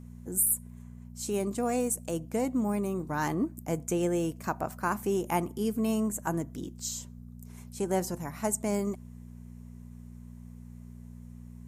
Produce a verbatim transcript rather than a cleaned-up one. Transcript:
She enjoys a good morning run, a daily cup of coffee, and evenings on the beach. She lives with her husband